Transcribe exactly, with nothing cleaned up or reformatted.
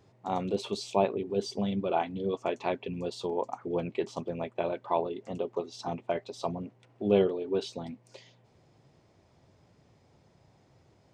Um, this was slightly whistling, but I knew if I typed in whistle, I wouldn't get something like that. I'd probably end up with a sound effect of someone literally whistling.